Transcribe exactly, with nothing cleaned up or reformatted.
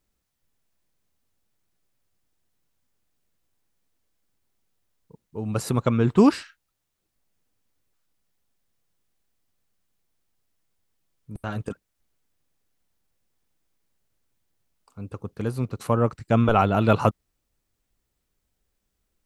بس ما كملتوش. لا انت، انت كنت لازم تتفرج تكمل على الاقل لحد.